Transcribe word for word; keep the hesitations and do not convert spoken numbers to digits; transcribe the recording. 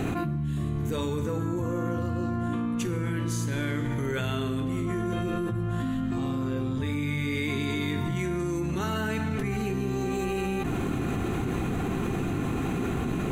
Though the world turns around you, I'll leave you my peace.